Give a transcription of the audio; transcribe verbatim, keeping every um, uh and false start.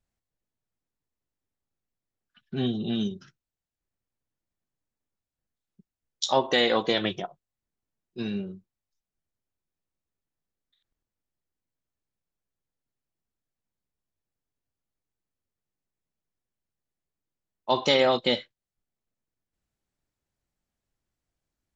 Ừ, ừ. Ok, ok, mình hiểu. Ừ, ok, ok.